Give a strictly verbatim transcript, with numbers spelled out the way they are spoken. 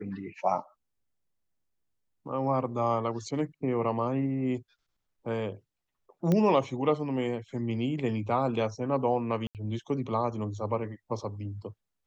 quindi fa... Ma guarda, la questione è che oramai, eh, uno, la figura secondo me femminile in Italia, se una donna vince un disco di platino, chissà pare che cosa ha vinto.